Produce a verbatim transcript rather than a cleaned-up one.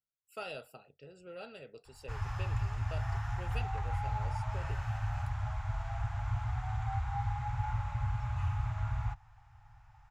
Firefighters were unable to save the building, but prevented the fire spreading.